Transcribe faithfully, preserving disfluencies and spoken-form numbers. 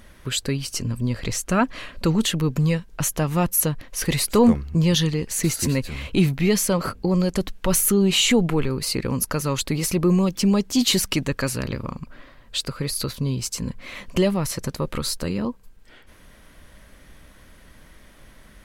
что истина вне Христа, то лучше бы мне оставаться с Христом, Христом. нежели с истиной. С истиной. И в «Бесах» он этот посыл еще более усилил. Он сказал, что если бы мы математически доказали вам, что Христос вне истины, для вас этот вопрос стоял?